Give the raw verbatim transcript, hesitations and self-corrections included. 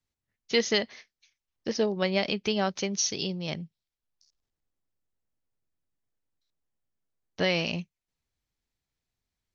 就是就是我们要一定要坚持一年。对，